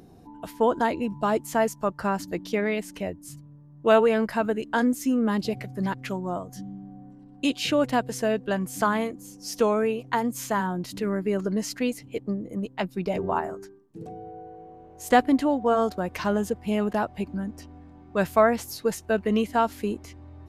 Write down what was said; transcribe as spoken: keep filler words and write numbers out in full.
a fortnightly bite-sized podcast for curious kids, where we uncover the unseen magic of the natural world. Each short episode blends science, story, and sound to reveal the mysteries hidden in the everyday wild. Step into a world where colors appear without pigment, where forests whisper beneath our feet,